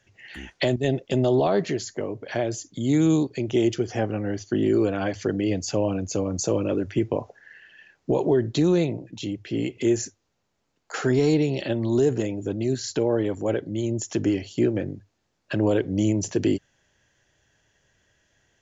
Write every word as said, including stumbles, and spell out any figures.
And then in the larger scope, as you engage with Heaven on Earth for you and I for me and so on and so on and so on other people, what we're doing, G P, is creating and living the new story of what it means to be a human and what it means to be.